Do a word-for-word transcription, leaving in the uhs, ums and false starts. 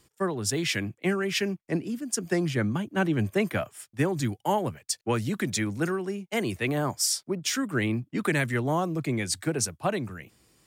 fertilization, aeration, and even some things you might not even think of. They'll do all of it, while you can do literally anything else. With TruGreen, you can have your lawn looking as good as a putting green.